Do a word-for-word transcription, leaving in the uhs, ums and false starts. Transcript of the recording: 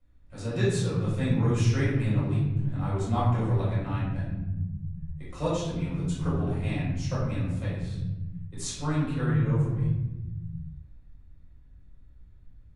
As I did so, the thing rose straight at me in a leap, and I was knocked over like a ninepin. It clutched at me with its crippled hand and struck me in the face. Its spring carried it over me.